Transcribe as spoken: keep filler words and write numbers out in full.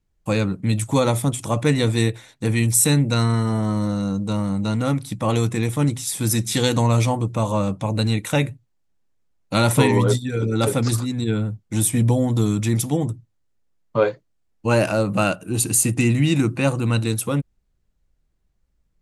Incroyable. Mais du coup, à la fin, tu te rappelles, il y avait, il y avait une scène d'un, d'un, d'un homme qui parlait au téléphone et qui se faisait tirer dans la jambe par, euh, par Daniel Craig. À la fin, il lui Oh, ouais, dit euh, la fameuse peut-être. ligne euh, Je suis Bond, euh, James Bond. Ouais. Ouais, euh, bah, c'était lui, le père de Madeleine Swan.